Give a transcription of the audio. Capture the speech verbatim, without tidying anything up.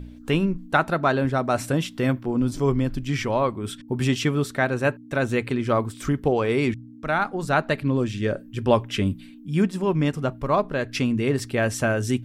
tem, tá trabalhando já há bastante tempo no desenvolvimento de jogos. O objetivo dos caras é trazer aqueles jogos triplo A para usar a tecnologia de blockchain. E o desenvolvimento da própria chain deles, que é essa Z